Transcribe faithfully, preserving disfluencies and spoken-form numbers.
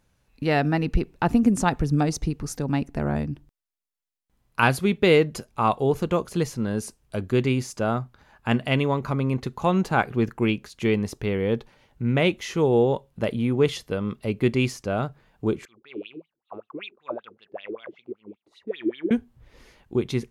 Yeah, many people, I think in Cyprus, most people still make their own. As we bid our Orthodox listeners a good Easter, and anyone coming into contact with Greeks during this period, make sure that you wish them a good Easter, which would be our Greek word of the day. We're actually giving you two, which is